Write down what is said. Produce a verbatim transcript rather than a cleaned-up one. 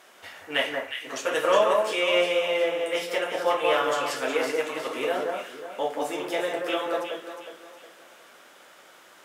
Ναι, ναι, είκοσι πέντε ευρώ και έχει και ένα κουπόνι Amazon της Γαλλίας, γιατί από εκεί το πήρα, όπου δίνει και ένα επιπλέον